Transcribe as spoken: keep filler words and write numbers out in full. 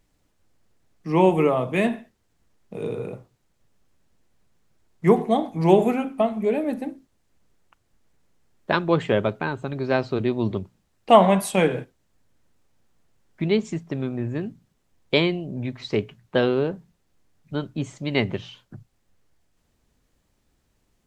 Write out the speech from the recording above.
Rover abi. Ee, yok lan. Rover'ı ben göremedim. Sen boş ver bak, ben sana güzel soruyu buldum. Tamam, hadi söyle. Güneş sistemimizin en yüksek dağının ismi nedir?